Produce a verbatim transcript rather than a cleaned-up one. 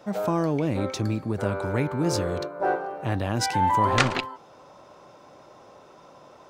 far away to meet with a great wizard and ask him for help.